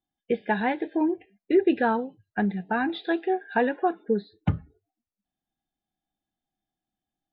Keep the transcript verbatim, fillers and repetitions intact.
ist der Haltepunkt Übigau an der Bahnstrecke Halle Cottbus.